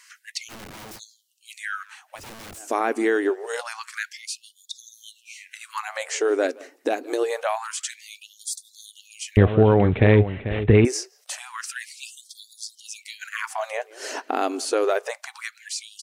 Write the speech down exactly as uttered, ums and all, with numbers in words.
within five year, you're really looking at possible. And you want to make sure that that million dollars, two million dollars, your four oh one k stays two or three doesn't go in half on you. Um, so I think people get more serious